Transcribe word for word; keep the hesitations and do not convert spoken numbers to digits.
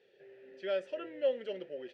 지금 한 서른 명 정도 보고 계십니다.